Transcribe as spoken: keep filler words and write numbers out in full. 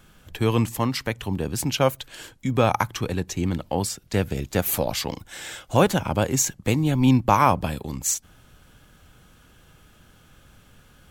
Redakteurin von Spektrum der Wissenschaft über aktuelle Themen aus der Welt der Forschung. Heute aber ist Benjamin Bahr bei uns.